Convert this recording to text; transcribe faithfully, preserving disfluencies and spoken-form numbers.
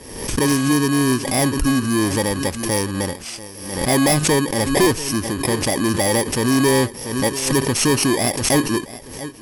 bringing you the news and the previews in under ten minutes. I'm Martin, and of course you can contact me direct on email at snookersoci at outlook.